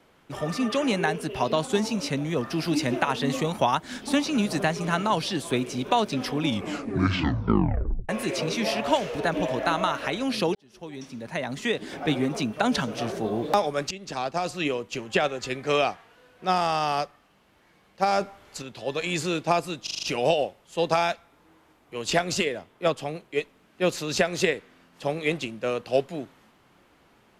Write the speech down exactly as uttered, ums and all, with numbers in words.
洪姓中年男子跑到孙姓前女友住处前大声喧哗，孙姓女子担心他闹事，随即报警处理。男子情绪失控，不但破口大骂，还用手指戳员警的太阳穴，被员警当场制服。那我们经查，他是有酒驾的前科啊。那他指头的意思，他是酒后说他有枪械了，要从员要持枪械从员警的头部